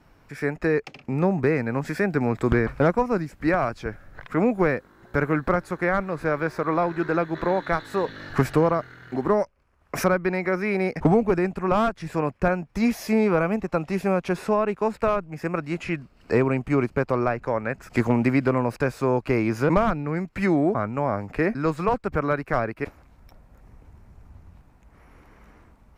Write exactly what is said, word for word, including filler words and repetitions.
si sente non bene, non si sente molto bene. E la cosa dispiace. Comunque per quel prezzo che hanno, se avessero l'audio della GoPro, cazzo, quest'ora GoPro sarebbe nei casini. Comunque dentro là ci sono tantissimi, veramente tantissimi accessori. Costa mi sembra dieci euro in più rispetto all'Iconnet, che condividono lo stesso case, ma hanno in più hanno anche lo slot per la ricarica.